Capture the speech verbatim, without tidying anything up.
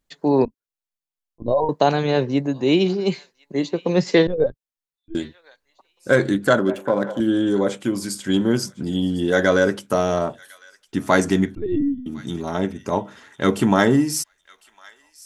Tipo, LOL tá na minha vida desde, desde que eu comecei a jogar. Sim. É, e, cara, eu vou te falar que eu acho que os streamers e a galera que tá, que faz gameplay em em live e tal, é o que mais